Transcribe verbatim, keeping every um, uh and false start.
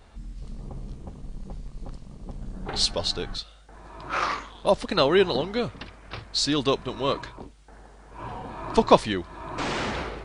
Spastics. Oh, fucking hell, we're here no longer. Sealed up, don't work. Fuck off, you.